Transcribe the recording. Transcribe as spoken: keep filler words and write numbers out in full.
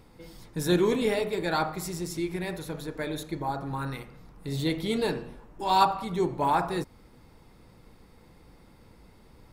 ज़रूरी है कि अगर आप किसी से सीख रहे हैं तो सबसे पहले उसकी बात माने, यकीनन वो आपकी जो बात है